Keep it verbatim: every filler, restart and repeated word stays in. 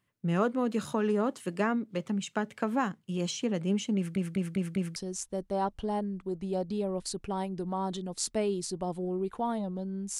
מאוד מאוד יכול להיות, וגם בית המשפט קבע, יש ילדים שנפגעים, that they are planned with the idea of supplying the margin of space above all requirements.